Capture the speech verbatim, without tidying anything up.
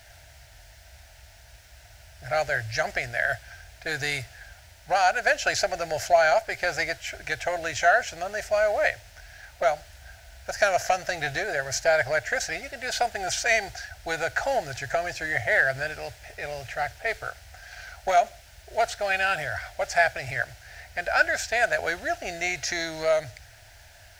How they're jumping there to the rod. Eventually some of them will fly off because they get, get totally charged and then they fly away. Well, that's kind of a fun thing to do there with static electricity. You can do something the same with a comb that you're combing through your hair, and then it'll, it'll attract paper. Well, what's going on here? What's happening here? And to understand that, we really need to um,